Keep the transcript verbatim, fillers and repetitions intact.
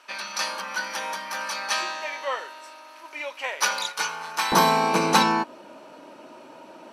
Baby birds, we'll be okay.